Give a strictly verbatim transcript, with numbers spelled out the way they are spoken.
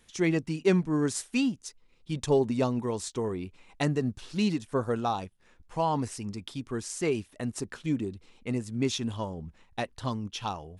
straight at the Emperor's feet. He told the young girl's story and then pleaded for her life, promising to keep her safe and secluded in his mission home at Tung Chau.